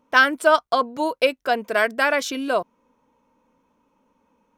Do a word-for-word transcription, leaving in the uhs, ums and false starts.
तांचो अब्बू एक कंत्राटदार आशिल्लो.